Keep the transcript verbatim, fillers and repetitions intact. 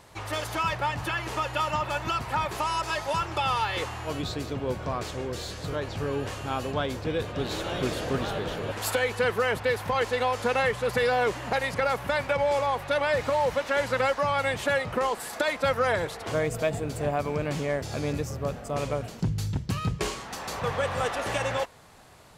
Stripe and James McDonald, and look how far they've won by. Obviously he's a world-class horse, straight through. Uh, the way he did it was, was pretty special. State of Rest is fighting on tenaciously though, and he's going to fend them all off to make all for Joseph O'Brien and Shane Cross. State of Rest. Very special to have a winner here. I mean, this is what it's all about. The Riddler just getting up.